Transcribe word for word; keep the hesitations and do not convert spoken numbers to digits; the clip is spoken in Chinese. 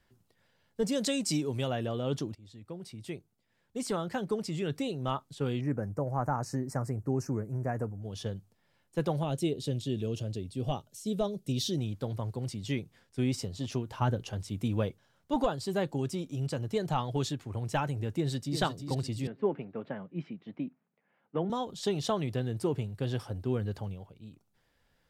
那今天这一集我们要来聊聊的主题是宫崎骏。你喜欢看宫崎骏的电影吗？作为日本动画大师，相信多数人应该都不陌生。在动画界甚至流传着一句话：西方迪士尼，东方宫崎骏，足以显示出他的传奇地位。不管是在国际影展的殿堂，或是普通家庭的电视机上，宫崎骏的作品都占有一席之地。龙猫、神隐少女等等作品更是很多人的童年回忆。